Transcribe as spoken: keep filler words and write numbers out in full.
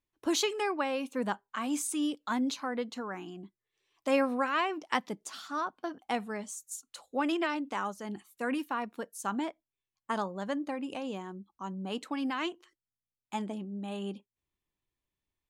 Pushing their way through the icy, uncharted terrain, they arrived at the top of Everest's twenty-nine thousand thirty-five foot summit at eleven thirty a m on May twenty-ninth, and they made